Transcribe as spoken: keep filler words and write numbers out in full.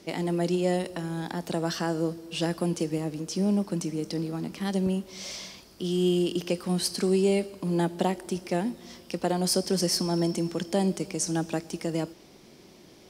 Ana María uh, ha trabajado ya con T V A veintiuno, con T V A veintiuno Academy, y, y que construye una práctica que para nosotros es sumamente importante, que es una práctica de